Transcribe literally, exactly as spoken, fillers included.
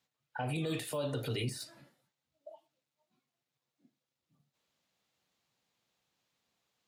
Have you notified the police?